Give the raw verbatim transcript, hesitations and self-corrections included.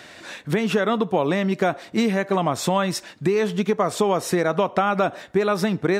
Vem gerando polêmica e reclamações desde que passou a ser adotada pelas empresas